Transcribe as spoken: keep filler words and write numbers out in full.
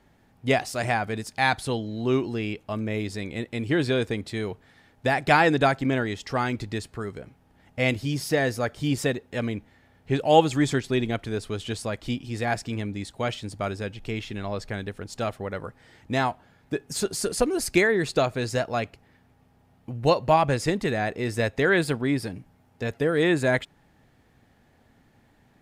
Yes, I have. It is absolutely amazing. And, and here's the other thing, too. That guy in the documentary is trying to disprove him. And he says, like he said, I mean, his all of his research leading up to this was just like he he's asking him these questions about his education and all this kind of different stuff or whatever. Now, the, so, so some of the scarier stuff is that, like, what Bob has hinted at is that there is a reason, that there is actually